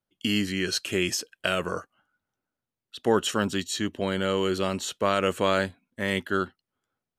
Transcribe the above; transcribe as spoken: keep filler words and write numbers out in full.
easiest case ever. Sports Frenzy two point oh is on Spotify, Anchor,